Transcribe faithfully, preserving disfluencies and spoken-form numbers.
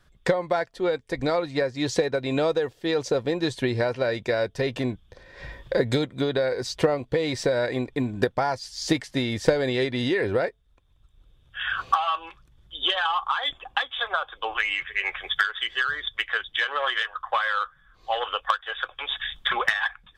come back to a technology, as you say, that in other fields of industry has like uh, taken a good, good, uh, strong pace uh, in, in the past sixty, seventy, eighty years, right? Um, yeah, I, I tend not to believe in conspiracy theories because generally they require all of the participants to act